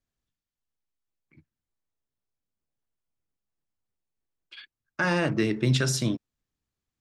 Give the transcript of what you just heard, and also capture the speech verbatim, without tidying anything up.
É, de repente assim.